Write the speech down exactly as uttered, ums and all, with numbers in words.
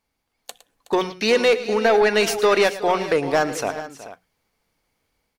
Contiene una buena historia con venganza.